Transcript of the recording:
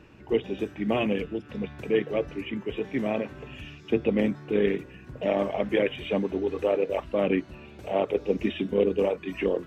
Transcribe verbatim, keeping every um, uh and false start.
in queste settimane, ultime tre, quattro, cinque settimane, certamente uh, abbiamo, ci siamo dovuti dare da affari uh, per tantissime ore durante i giorni.